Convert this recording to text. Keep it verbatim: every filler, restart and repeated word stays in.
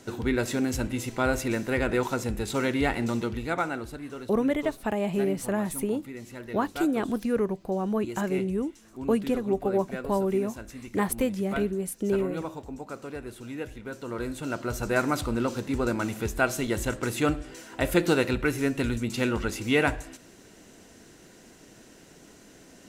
de jubilaciones anticipadas y la entrega de hojas en tesorería en donde obligaban a los servidores Urumirira faraya hiwesrasi Wakenya muthiũrũrũko wa Moi Avenue oigire guoko gwaku kwa ũrĩo na stage ya Railways se reunió bajo convocatoria de su líder Gilberto Lorenzo en la Plaza de Armas con el objetivo de manifestarse y hacer presión a efecto de que el presidente Luis Michel los recibiera.